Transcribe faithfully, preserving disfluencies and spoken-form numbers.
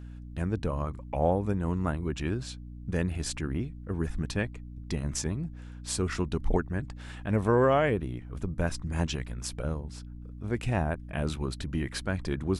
and the dog all the known languages, then history, arithmetic, dancing, social deportment, and a variety of the best magic and spells. The cat, as was to be expected, was